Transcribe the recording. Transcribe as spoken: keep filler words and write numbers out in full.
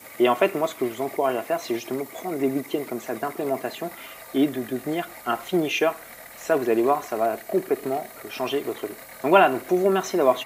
Et en fait, moi, ce que je vous encourage à faire, c'est justement prendre des week-ends comme ça d'implémentation et de devenir un finisher. Ça, vous allez voir, ça va complètement changer votre vie. Donc voilà, donc pour vous remercier d'avoir suivi